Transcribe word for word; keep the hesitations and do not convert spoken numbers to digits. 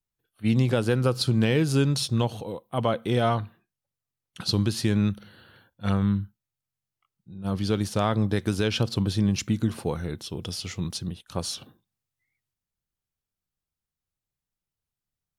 weniger sensationell sind, noch aber eher so ein bisschen, ähm, na, wie soll ich sagen, der Gesellschaft so ein bisschen den Spiegel vorhält. So, das ist schon ziemlich krass.